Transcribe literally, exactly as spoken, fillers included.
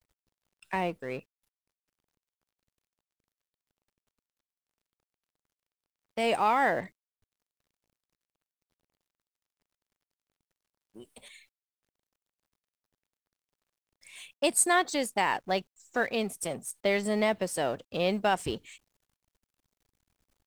I agree. They are. It's not just that. Like, for instance, there's an episode in Buffy.